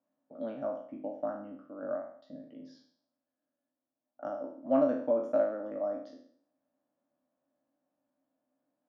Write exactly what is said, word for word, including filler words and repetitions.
really helps people find new career opportunities. Uh, one of the quotes that I really liked